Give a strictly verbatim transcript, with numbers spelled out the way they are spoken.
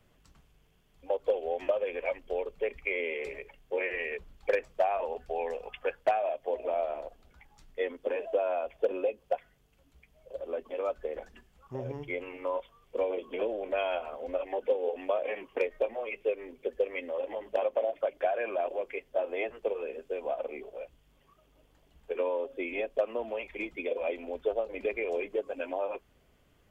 motobomba de gran porte que fue prestado por prestada por la empresa Selecta, la yerbatera, uh-huh. quien nos proveyó una, una motobomba en préstamo y se, se terminó de montar para sacar el agua que está dentro de ese barrio, ¿eh? Pero sigue estando muy crítica. Hay muchas familias que hoy ya tenemos